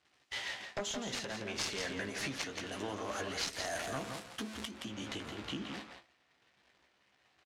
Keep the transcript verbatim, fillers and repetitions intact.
Possono essere ammessi al beneficio del lavoro all'esterno tutti i detenuti